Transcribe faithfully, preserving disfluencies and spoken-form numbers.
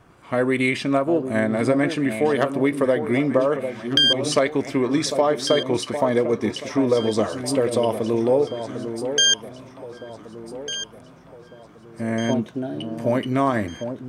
high radiation level, and as I mentioned before, you have to wait for that green bar to cycle through at least five cycles to find out what the true levels are. It starts off a little low, and zero point nine.